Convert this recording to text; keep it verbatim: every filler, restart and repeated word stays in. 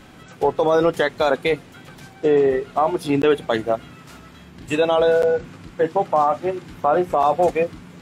उस तो बाद इन्हूं चैक करके ते आ मशीन दे विच पाईदा, जिहदे नाल इत्थों पा के सारी साफ हो के